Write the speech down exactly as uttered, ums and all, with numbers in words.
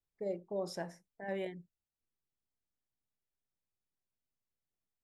qué cosas. Está bien.